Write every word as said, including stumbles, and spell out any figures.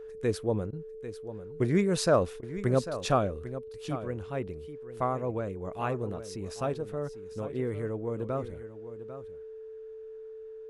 This woman, this woman, will you yourself you bring, yourself, up the child, bring up the keep child, her in hiding, her in far hiding, away, where I will not see a sight of her, nor ear hear a word about her.